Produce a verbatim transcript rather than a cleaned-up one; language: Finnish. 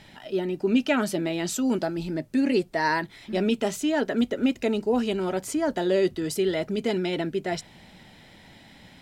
ja niin kuin mikä on se meidän suunta, mihin me pyritään ja mitä sieltä, mit, mitkä niin kuin ohjenuorat sieltä löytyy sille, että miten meidän pitäisi